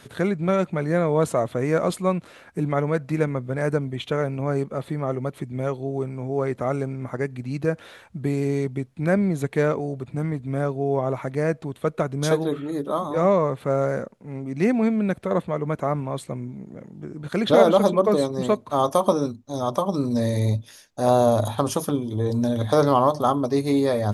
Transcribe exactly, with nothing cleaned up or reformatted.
بتخلي دماغك مليانة وواسعة. فهي أصلا المعلومات دي لما البني آدم بيشتغل إن هو يبقى فيه معلومات في دماغه وإن هو يتعلم حاجات جديدة، ب- بتنمي ذكائه، بتنمي دماغه على حاجات وتفتح دماغه. بشكل كبير، اه اه. اه ف ليه مهم إنك تعرف معلومات عامة أصلا؟ بيخليك لا شخص الواحد شخص برضه مثقف يعني مثقف. اعتقد ان اعتقد ان آه احنا بنشوف ال- ان الحته المعلومات العامه دي هي يعني